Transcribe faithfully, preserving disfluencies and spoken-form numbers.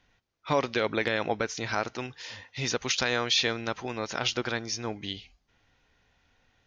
Hordy oblegają obecnie Chartum i zapuszczają się na północ aż do granic Nubii.